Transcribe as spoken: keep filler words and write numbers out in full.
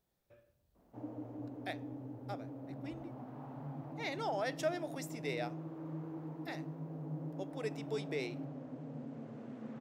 Eh, vabbè, e quindi? Eh, no, eh, c'avevo quest'idea. Eh, oppure tipo eBay.